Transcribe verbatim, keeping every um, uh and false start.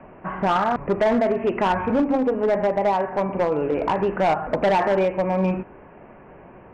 Așa, putem verifica și din punctul de vedere al controlului, adică operatorii economici